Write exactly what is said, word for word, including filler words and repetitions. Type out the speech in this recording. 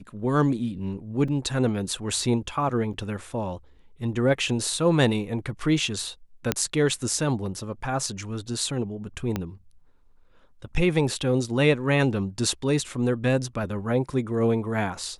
worm-eaten wooden tenements were seen tottering to their fall, in directions so many and capricious that scarce the semblance of a passage was discernible between them. The paving stones lay at random, displaced from their beds by the rankly growing grass.